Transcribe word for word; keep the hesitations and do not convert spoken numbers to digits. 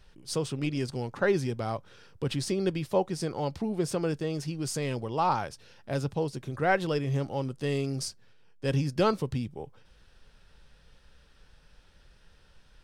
social media is going crazy about, but you seem to be focusing on proving some of the things he was saying were lies, as opposed to congratulating him on the things that he's done for people.